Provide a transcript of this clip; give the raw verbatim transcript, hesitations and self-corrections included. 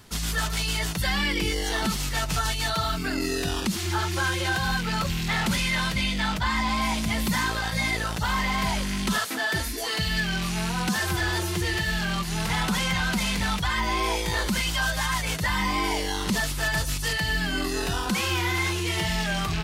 Tell me a dirty joke up on your roof, up on your roof, and we don't need nobody. It's our little party, just us two, just us two, and we don't need nobody. 'Cause we go la-di-da-di, just us two, me and you.